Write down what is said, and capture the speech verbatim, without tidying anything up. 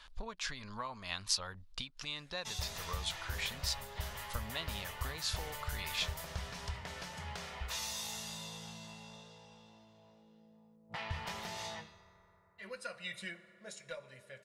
Poetry and romance are deeply indebted to the Rosicrucians for many a graceful creation. Hey, what's up, YouTube? Mister Double D fifty.